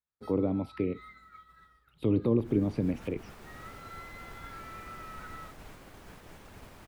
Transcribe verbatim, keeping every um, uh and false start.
recordamos que, sobre todo los primeros semestres,